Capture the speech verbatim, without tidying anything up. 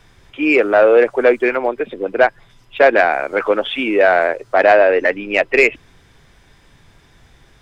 Aquí, al lado de la Escuela Victoriano Montes, se encuentra ya la reconocida parada de la línea tres,